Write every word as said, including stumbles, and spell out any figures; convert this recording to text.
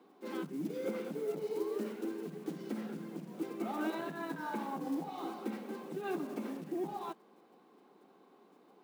One, two, one.